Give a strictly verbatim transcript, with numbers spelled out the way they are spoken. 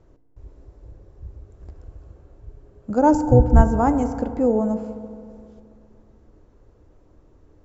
гороскоп название скорпионов